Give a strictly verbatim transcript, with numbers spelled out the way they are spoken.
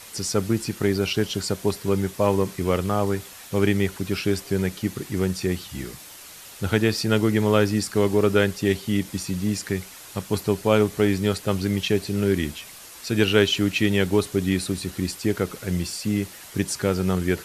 Со событий, произошедших с апостолами Павлом и Варнавой во время их путешествия на Кипр и в Антиохию. Находясь в синагоге малоазийского города Антиохии Писидийской, апостол Павел произнес там замечательную речь, содержащую учение о Господе Иисусе Христе как о Мессии, предсказанном в Ветхом